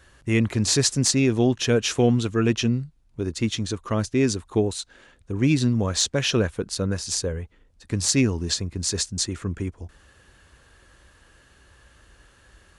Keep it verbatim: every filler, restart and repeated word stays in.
The inconsistency of all church forms of religion with the teachings of Christ is, of course, the reason why special efforts are necessary to conceal this inconsistency from people.